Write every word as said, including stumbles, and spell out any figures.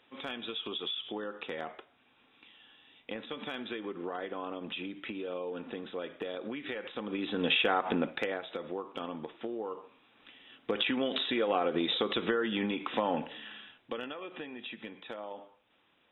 Sometimes this was a square cap, and sometimes they would write on them G P O and things like that. We've had some of these in the shop in the past. I've worked on them before, but you won't see a lot of these, so it's a very unique phone. But another thing that you can tell